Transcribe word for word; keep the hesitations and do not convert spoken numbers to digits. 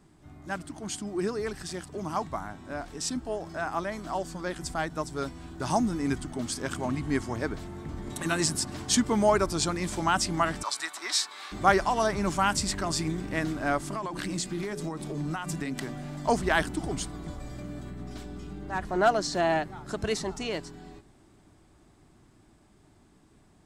Naar de toekomst toe, heel eerlijk gezegd, onhoudbaar. Uh, simpel, uh, alleen al vanwege het feit dat we de handen in de toekomst er gewoon niet meer voor hebben. En dan is het super mooi dat er zo'n informatiemarkt als dit is, waar je allerlei innovaties kan zien en uh, vooral ook geïnspireerd wordt om na te denken over je eigen toekomst. Daar van alles uh, gepresenteerd.